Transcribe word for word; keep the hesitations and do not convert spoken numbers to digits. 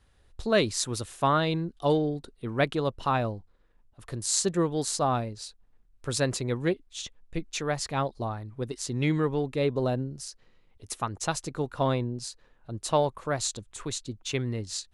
place was a fine, old, irregular pile of considerable size, presenting a rich, picturesque outline with its innumerable gable ends, its fantastical coins, and tall crest of twisted chimneys.